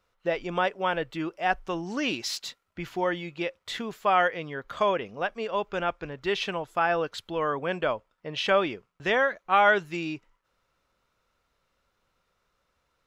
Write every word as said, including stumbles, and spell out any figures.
that you might want to do at the least before you get too far in your coding. Let me open up an additional File Explorer window and show you. There are the